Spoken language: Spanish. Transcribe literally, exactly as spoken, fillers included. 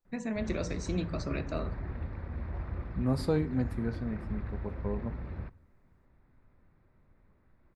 Es ser mentiroso y cínico sobre todo. No soy mentiroso ni cínico, por favor, no.